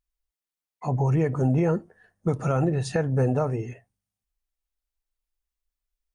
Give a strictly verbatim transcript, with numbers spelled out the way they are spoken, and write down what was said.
Aboriya gundiyan bi piranî li ser bendavê ye.